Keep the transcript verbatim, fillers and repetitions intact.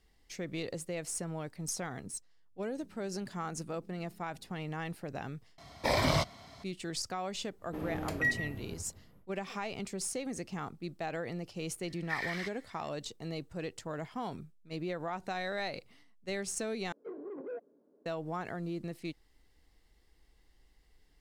contribute as they have similar concerns. What are the pros and cons of opening a five twenty-nine for them? Future scholarship or grant opportunities? Would a high-interest savings account be better in the case they do not want to go to college and they put it toward a home, maybe a Roth I R A? They are so young, they'll want or need in the future.